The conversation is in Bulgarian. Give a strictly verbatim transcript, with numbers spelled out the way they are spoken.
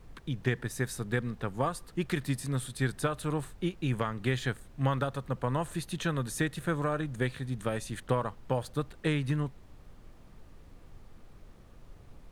и ДПС в съдебната власт и критици на Сотир Цацаров и Иван Гешев. Мандатът на Панов изтича на десети февруари две хиляди двадесет и втора. Постът е един от